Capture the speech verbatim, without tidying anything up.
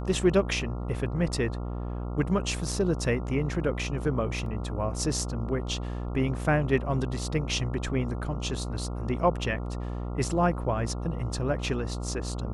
This reduction, if admitted, would much facilitate the introduction of emotion into our system, which, being founded on the distinction between the consciousness and the object, is likewise an intellectualist system.